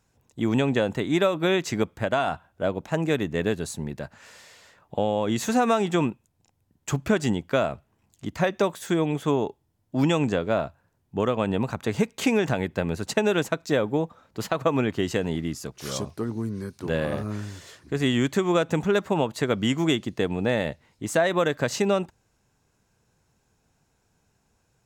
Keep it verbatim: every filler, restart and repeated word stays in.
이 운영자한테 일억을 지급해라라고 판결이 내려졌습니다. 어, 이 수사망이 좀 좁혀지니까 이 탈덕 수용소 운영자가 뭐라고 하냐면 갑자기 해킹을 당했다면서 채널을 삭제하고 또 사과문을 게시하는 일이 있었고요. 진짜 떨고 있네 또. 네. 그래서 이 유튜브 같은 플랫폼 업체가 미국에 있기 때문에 이 사이버레카 신원